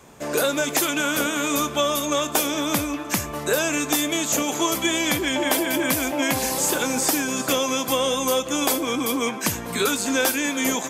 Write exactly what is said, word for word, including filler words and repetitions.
Demekünü bağladım, derdimi çok bildim. Sensiz kalıp ağladım, gözlerim yok.